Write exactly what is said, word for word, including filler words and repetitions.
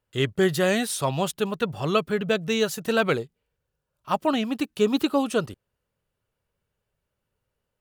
ଏବେ ଯାଏଁ ସମସ୍ତେ ମତେ ଭଲ ଫି'ଡ୍‌ବ୍ୟାକ୍ ଦେଇ ଆସିଥିଲାବେଳେ ଆପଣ ଏମିତି କେମିତି କହୁଚନ୍ତି?